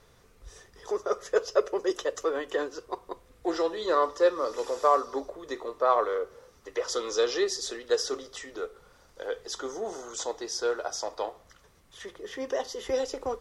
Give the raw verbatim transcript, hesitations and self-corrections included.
On va faire ça pour mes quatre-vingt-quinze ans. Aujourd'hui, il y a un thème dont on parle beaucoup dès qu'on parle des personnes âgées, c'est celui de la solitude. Euh, est-ce que vous, vous vous sentez seul à cent ans ? Je suis, je suis, assez, je suis assez contente